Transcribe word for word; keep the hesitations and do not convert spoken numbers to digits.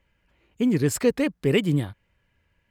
ᱤᱧ ᱨᱟᱹᱥᱠᱟᱹ ᱛᱮ ᱯᱮᱨᱮᱡ ᱤᱧᱟ ᱾